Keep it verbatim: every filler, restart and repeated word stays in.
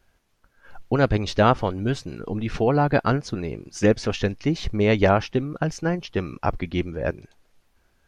Unabhängig davon müssen, um die Vorlage anzunehmen, selbstverständlich mehr Ja-Stimmen als Nein-Stimmen abgegeben werden.